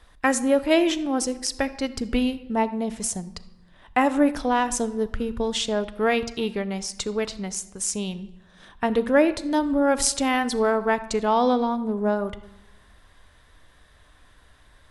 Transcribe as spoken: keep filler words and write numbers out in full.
as the occasion was expected to be magnificent. Every class of the people showed great eagerness to witness the scene, and a great number of stands were erected all along the road.